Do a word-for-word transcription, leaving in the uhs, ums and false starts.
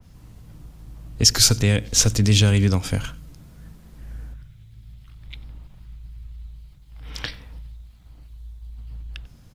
Est-ce que ça t'est, ça t'est déjà arrivé d'en faire?